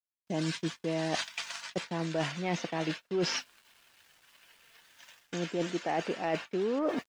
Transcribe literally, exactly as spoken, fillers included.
dan juga ketambahnya sekaligus. Kemudian kita aduk-aduk